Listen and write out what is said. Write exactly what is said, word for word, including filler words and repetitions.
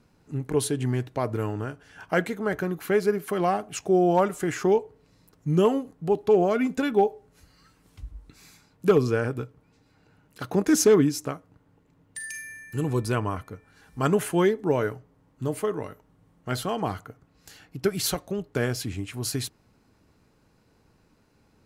um procedimento padrão, né? Aí o que, que o mecânico fez? Ele foi lá, escoou o óleo, fechou, não botou óleo e entregou. Deu zerda. Aconteceu isso, tá? Eu não vou dizer a marca. Mas não foi Royal. Não foi Royal. Mas foi uma marca. Então isso acontece, gente. Vocês